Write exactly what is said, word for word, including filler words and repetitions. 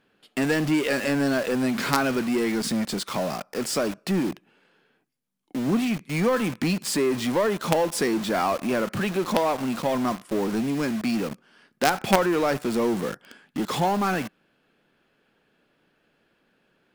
And then D, and, and then and then kind of a Diego Sanchez call out. It's like, dude, what do you? You already beat Sage. You've already called Sage out. You had a pretty good call out when you called him out before. Then you went and beat him. That part of your life is over. You call him out again.